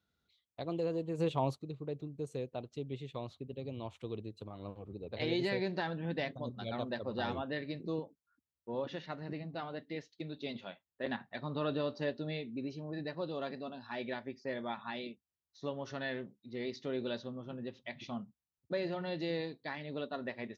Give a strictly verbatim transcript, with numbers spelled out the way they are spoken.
এখন দেখা যাইতেছে সংস্কৃতি ফুটাই তুলতেছে, তার চেয়ে বেশি সংস্কৃতিটাকে নষ্ট করে দিচ্ছে বাংলা মুভিতে, দেখা এই যাইতেছে জায়গায় কিন্তু আমি তোমার সাথে একমত না, গেট কারণ আপটা দেখো যে ভাই। আমাদের কিন্তু বয়সের সাথে সাথে কিন্তু আমাদের টেস্ট কিন্তু চেঞ্জ হয়, তাই না? এখন ধরো যে হচ্ছে তুমি বিদেশি মুভিতে দেখো যে ওরা কিন্তু অনেক হাই গ্রাফিক্স এর বা হাই স্লো মোশনের যে স্টোরি গুলা, স্লো মোশনের যে অ্যাকশন বা এই ধরনের যে কাহিনীগুলো তারা দেখাইতেছে।